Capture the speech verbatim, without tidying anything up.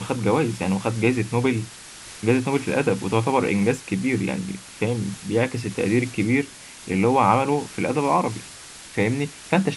خد جوائز يعني، وخد جائزة نوبل، جائزة نوبل في الأدب، وتعتبر إنجاز كبير يعني، فاهم؟ بيعكس التقدير الكبير اللي هو عمله في الأدب العربي، فاهمني؟ فأنت